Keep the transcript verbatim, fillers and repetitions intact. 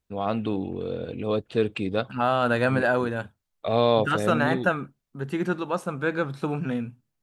وعنده آه، اللي هو التركي ده. اه ده جامد قوي ده. اه انت اصلا يعني انت فاهمني. بتيجي تطلب اصلا برجر بتطلبه منين؟